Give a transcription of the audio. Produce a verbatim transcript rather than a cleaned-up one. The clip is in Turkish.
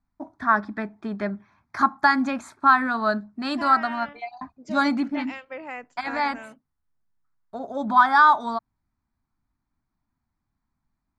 Çok takip ettiydim. Kaptan Jack Sparrow'un. Neydi o adamın adı Ha, ya? Johnny Johnny Depp'le Depp'in. Amber Heard Evet. aynen. O, o bayağı olay.